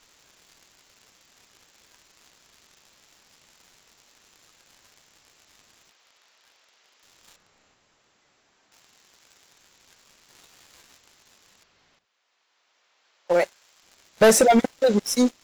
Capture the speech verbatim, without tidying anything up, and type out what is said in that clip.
Ouais. Bah, c'est la même chose aussi.